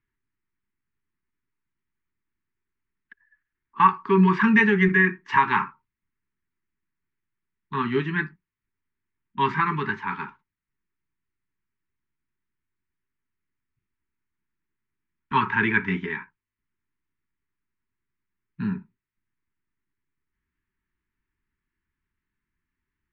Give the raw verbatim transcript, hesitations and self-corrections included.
아, 그 뭐 상대적인데 작아. 어, 요즘엔 어, 사람보다 작아. 어, 다리가 네 개야. 음.